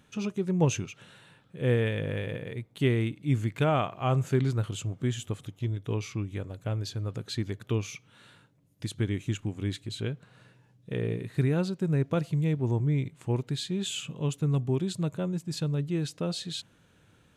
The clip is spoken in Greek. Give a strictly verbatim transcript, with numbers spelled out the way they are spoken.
όσο και δημόσιους. Ε, και ειδικά αν θέλεις να χρησιμοποιήσεις το αυτοκίνητό σου για να κάνεις ένα ταξίδι εκτός της περιοχής που βρίσκεσαι, ε, χρειάζεται να υπάρχει μια υποδομή φόρτισης ώστε να μπορείς να κάνεις τις αναγκαίες στάσεις